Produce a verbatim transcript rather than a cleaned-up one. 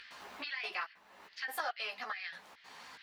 มีอะไรอีกอะฉันเสิร์ฟเองทำไมอะ